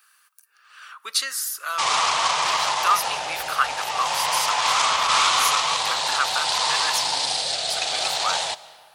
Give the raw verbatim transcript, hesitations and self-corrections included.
Which is, um, does mean we've kind of lost some, so we don't have that ability to move well.